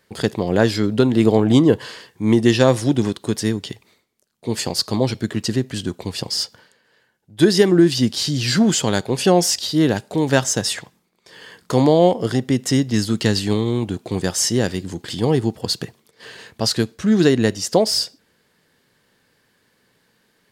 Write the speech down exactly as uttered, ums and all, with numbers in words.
concrètement. Là, je donne les grandes lignes, mais déjà, vous, de votre côté, ok. Confiance. Comment je peux cultiver plus de confiance ? Deuxième levier qui joue sur la confiance, qui est la conversation. Comment répéter des occasions de converser avec vos clients et vos prospects ? Parce que plus vous avez de la distance,